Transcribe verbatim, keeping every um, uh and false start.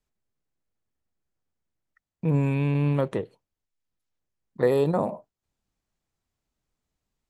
Mm, ok. Bueno,